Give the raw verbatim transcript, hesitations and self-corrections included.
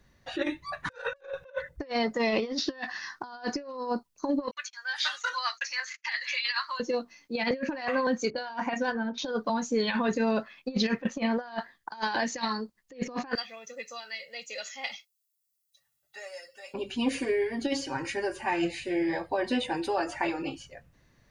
对对，也是呃，就通过不停的试错，不停踩雷，然后就研究出来那么几个还算能吃的东西，然后就一直不停的呃，像自己做饭的时候就会做那那几个菜。对对，你平时最喜欢吃的菜是或者最喜欢做的菜有哪些？